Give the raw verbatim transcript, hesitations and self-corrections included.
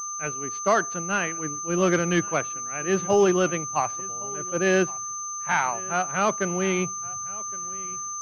as we start tonight, we, we look at a new question, right? Is holy living possible? And if it is, how? How, how can we